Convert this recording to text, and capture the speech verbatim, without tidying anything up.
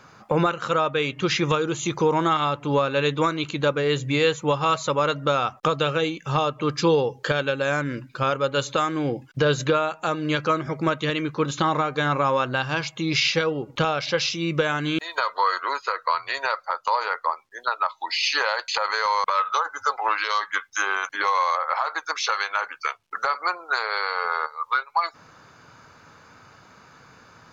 عمر خرابەی تووشی ڤایرۆسی کۆڕۆنا هاتووە لە لێدوانێکیدا بە ئێس بی ئێس وەها سەبارەت بە قەدەغەی هاتوچۆ کە لەلایەن کاربەدەستان و دەزگا ئەمنیەکان حکوومەتی هەرێمی کوردستان ڕاگەیەنراوە لە هەشتی شەو تا شەشی بەیانی ڤایرۆسەکان نینە پەتایەکان نینە نەخۆشیە شەوێ بەردای بیتم ڕۆژێ گرتی یا هەبیتم شەوێ نەبیتن من